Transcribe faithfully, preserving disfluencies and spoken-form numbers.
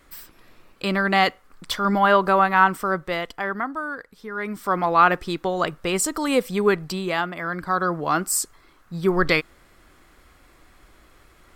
internet turmoil going on for a bit, I remember hearing from a lot of people, like, basically if you would D M Aaron Carter once, you were dating.